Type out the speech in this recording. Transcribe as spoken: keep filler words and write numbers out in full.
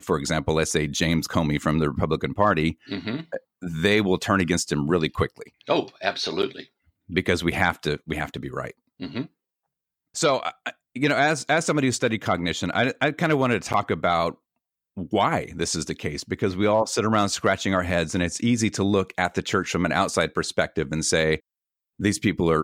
for example, let's say James Comey from the Republican Party, mm-hmm. they will turn against him really quickly. Oh, absolutely. Because we have to we have to be right. Mm-hmm. So, you know, as as somebody who studied cognition, I, I kind of wanted to talk about why this is the case, because we all sit around scratching our heads, and it's easy to look at the church from an outside perspective and say, these people are